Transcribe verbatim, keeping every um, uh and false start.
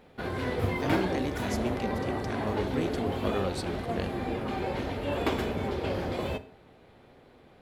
به همین دلیل تصمیم گرفتیم تنها روبری که اونها رو راضی میکنه